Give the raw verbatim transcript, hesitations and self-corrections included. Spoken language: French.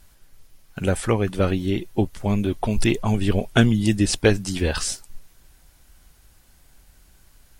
La flore est variée au point de compter environ un millier d'espèces diverses.